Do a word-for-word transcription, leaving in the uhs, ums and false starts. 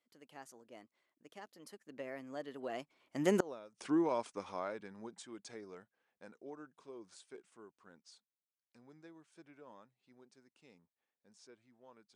to the castle again. The captain took the bear and led it away, and then the lad threw off the hide and went to a tailor, and ordered clothes fit for a prince. And when they were fitted on, he went to the king, and said he wanted to